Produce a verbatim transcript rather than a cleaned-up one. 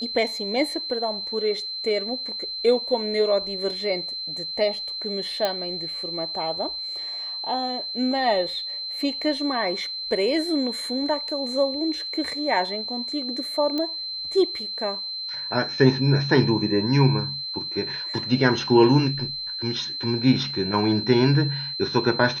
e peço imensa perdão por este termo, porque eu, como neurodivergente, detesto que me chamem de formatada, uh, mas ficas mais preso, no fundo, àqueles alunos que reagem contigo de forma típica. Ah, sem, sem dúvida nenhuma, porque, porque digamos que o aluno que, que, me, que me diz que não entende, eu sou capaz de